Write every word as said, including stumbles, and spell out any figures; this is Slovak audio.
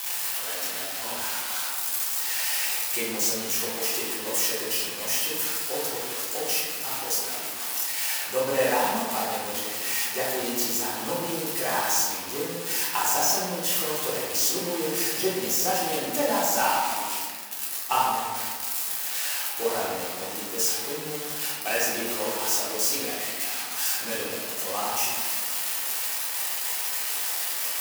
Keď mu srničko poštiepilo všetečný noštev, otvoril oči a pozdravil. Dobré ráno, Pane Bože, ďakujem Ti za nový krásny deň a za slnečko, ktoré mi sľubuje, že dnes zažijem veľa zábavy. Amen. Po ranej modlitbe sa pomôl, prezdiekol a sa do Simeona. Medovený koláčik.